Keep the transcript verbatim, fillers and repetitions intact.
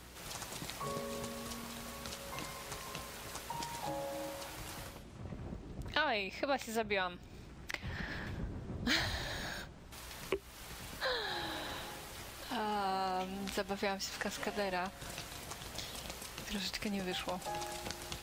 Oj, chyba się zabiłam. um, zabawiałam się w kaskadera. Troszeczkę nie wyszło.